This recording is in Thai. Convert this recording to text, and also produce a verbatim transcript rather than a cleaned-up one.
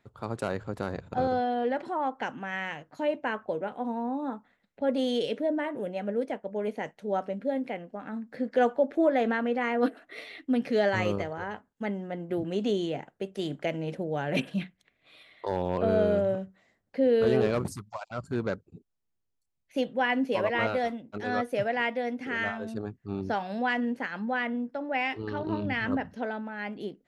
เข้าใจเข้าใจเอเอออแล้วพอกลับมาค่อยปรากฏว่าอ๋อพอดีไอ้เพื่อนบ้านอุ่นเนี่ยมันรู้จักกับบริษัททัวร์เป็นเพื่อนกันก็เอ้าคือเราก็พูดอะไรมากไม่ได้ว่ามันคืออะไรเอแต่ว่าอมันมันดูไม่ดีอ่ะไปจีบกันในทัวร์อะไรเงี้ยอ๋อเอออคือแล้วยังไงก็สิบวันก็คือแบบสิบวันเสียเวลาทรมาเดินนเออเลยว่าเสียเวลาเดินเสียเวทางลาเลยใช่ไหมอืมสองวันสามวันต้องแวะอืมเข้าห้องอืมครับน้ำแบบทรมานอีก